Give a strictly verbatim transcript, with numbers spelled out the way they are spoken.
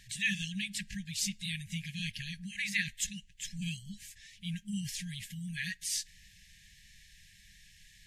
Do you know, they'll need to probably sit down and think of, okay, what is our top twelve in all three formats?